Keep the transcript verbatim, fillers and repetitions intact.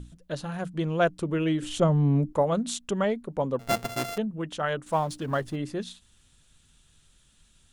as I have been led to believe some comments to make upon the proposition which I advanced in my thesis.